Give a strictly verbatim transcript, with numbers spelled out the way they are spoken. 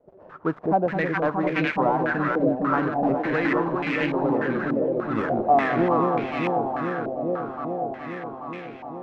With kind of makes every interaction kind of flavorful and a little bit. Yeah.